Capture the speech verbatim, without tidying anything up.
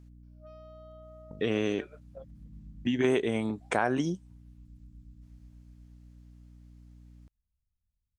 Eh, ¿vive en Cali?